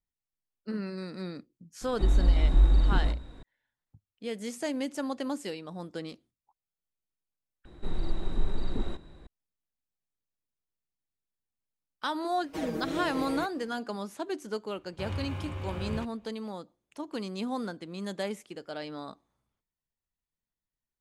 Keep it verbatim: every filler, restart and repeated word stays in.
うんうんうん。そうですね。はい。いや、実際めっちゃモテますよ、今、本当に。あ、もう、はい、もうなんでなんかもう差別どころか逆に結構みんな本当にもう、特に日本なんてみんな大好きだから今。